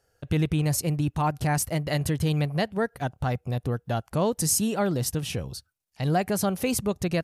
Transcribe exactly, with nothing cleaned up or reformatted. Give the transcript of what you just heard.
Pilipinas Indie Podcast and Entertainment Network at pipe network dot co to see our list of shows. And like us on Facebook to get